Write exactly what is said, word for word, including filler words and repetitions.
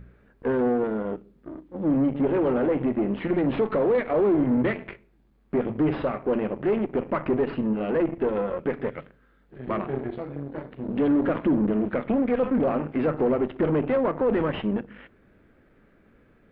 mi tirevano la legge dentro, ci penso che aveva un bec per bessa con aeroplani, per pas che bessin la legge per terra. Voilà. Del cartoon, del cartoon che era più grande, esatto, permetteva a co de macchine.